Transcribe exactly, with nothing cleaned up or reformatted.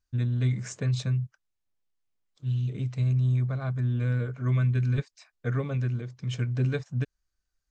للليج اكستنشن. ايه تاني؟ وبلعب ال- الرومان ديد ليفت. الرومان ديد ليفت مش الديد ليفت.